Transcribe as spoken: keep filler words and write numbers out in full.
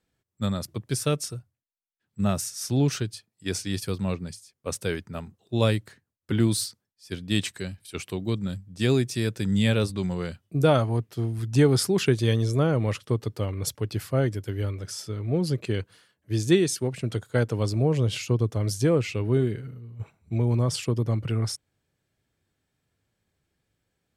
на нас подписаться, нас слушать, если есть возможность поставить нам лайк, плюс, сердечко, все что угодно. Делайте это, не раздумывая. Да, вот где вы слушаете, я не знаю, может кто-то там на Spotify, где-то в Яндекс.Музыке. Везде есть, в общем-то, какая-то возможность что-то там сделать, что вы, мы у нас что-то там прирастаем.